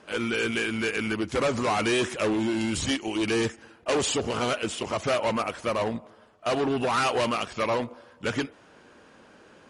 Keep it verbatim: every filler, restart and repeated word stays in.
اللي, اللي, اللي بترذلوا عليك او يسيئوا اليك، او السخفاء وما اكثرهم، او الوضعاء وما اكثرهم. لكن